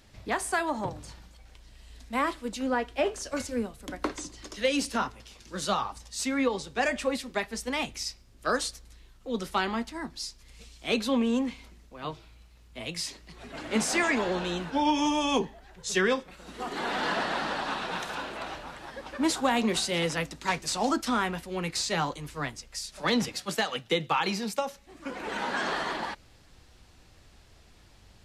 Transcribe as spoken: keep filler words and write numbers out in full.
Yes, I will hold. Matt, would you like eggs or cereal for breakfast? Today's topic, resolved. Cereal is a better choice for breakfast than eggs. First, I will define my terms. Eggs will mean, well, eggs. And cereal will mean... Ooh, cereal? Miss Wagner says I have to practice all the time if I want to excel in forensics. Forensics? What's that, like dead bodies and stuff?